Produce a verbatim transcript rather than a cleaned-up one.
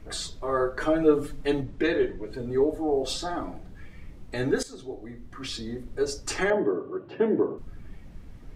are kind of embedded within the overall sound. And this is what we perceive as timbre or timbre.